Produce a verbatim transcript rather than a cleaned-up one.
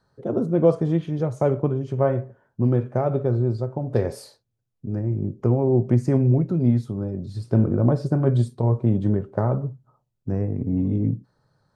Aqueles negócios que a gente já sabe quando a gente vai no mercado, que às vezes acontece, né? Então eu pensei muito nisso, né? De sistema, ainda mais sistema de estoque de mercado, né?